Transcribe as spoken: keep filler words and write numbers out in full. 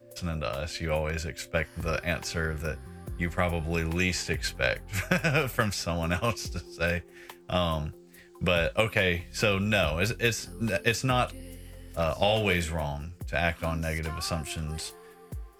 listening to us, you always expect the answer that you probably least expect from someone else to say. Um, but okay, so no, it's it's it's not uh, always wrong to act on negative assumptions.